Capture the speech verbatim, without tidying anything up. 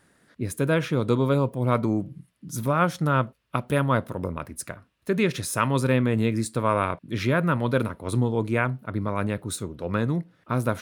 je z tedajšieho dobového pohľadu zvláštna a priamo aj problematická. Vtedy ešte samozrejme neexistovala žiadna moderná kozmológia, aby mala nejakú svoju doménu, a zda